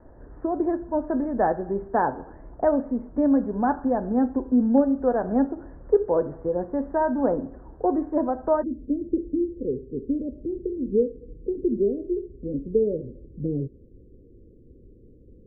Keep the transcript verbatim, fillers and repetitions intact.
Sob responsabilidade do Estado, é o Sistema de Mapeamento e Monitoramento, que pode ser acessado em observatório ponto infraestrutura ponto m g ponto gov ponto b r.